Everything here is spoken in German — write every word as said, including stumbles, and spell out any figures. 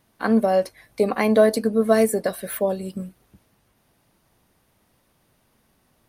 Anwalt, dem eindeutige Beweise dafür vorliegen.